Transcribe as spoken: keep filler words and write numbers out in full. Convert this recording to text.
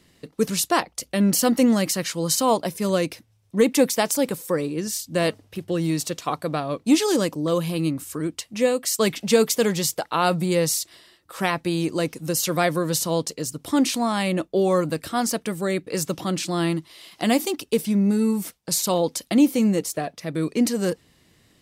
with respect. And something like sexual assault, I feel like rape jokes, that's like a phrase that people use to talk about usually like low-hanging fruit jokes, like jokes that are just the obvious crappy, like the survivor of assault is the punchline or the concept of rape is the punchline. And I think if you move assault, anything that's that taboo, into the